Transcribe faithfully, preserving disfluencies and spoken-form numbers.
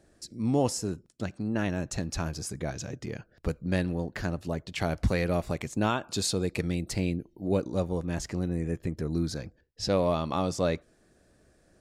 most of like nine out of ten times it's the guy's idea, but men will kind of like to try to play it off like it's not, just so they can maintain what level of masculinity they think they're losing. So um, I was like,